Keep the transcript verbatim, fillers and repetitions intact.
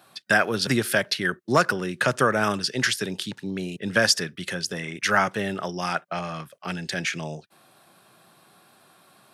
That was the effect here. Luckily, Cutthroat Island is interested in keeping me invested because they drop in a lot of unintentional